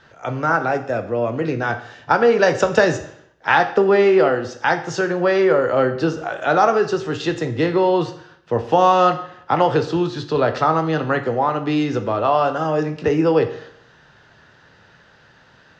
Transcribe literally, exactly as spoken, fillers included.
I'm not like that, bro. I'm really not. I may like sometimes act the way or act a certain way or, or just a lot of it's just for shits and giggles, for fun. I know Jesus used to like clown on me on American Wannabes about, oh, no, I didn't get either way.